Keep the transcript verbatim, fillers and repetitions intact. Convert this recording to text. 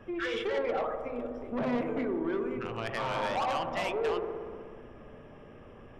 Wait, I'll see, I'll see. Wait, really? No, wait, wait, wait. Don't take, don't.